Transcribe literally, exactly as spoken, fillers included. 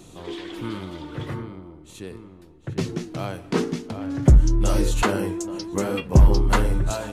Hmm, shit. Aye, aye. Nice chain, red bone mains.